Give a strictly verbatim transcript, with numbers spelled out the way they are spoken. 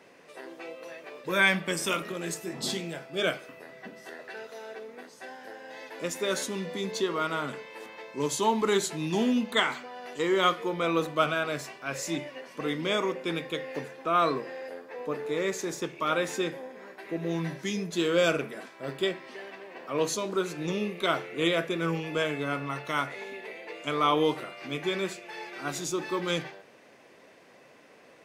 Voy a empezar con este chinga. Mira. Este es un pinche banana. Los hombres nunca iban a comer las bananas así. Primero tienen que cortarlo. Porque ese se parece como un pinche verga. ¿Ok? A los hombres nunca iban a tener un verga en la, cara, en la boca. ¿Me entiendes? Así se come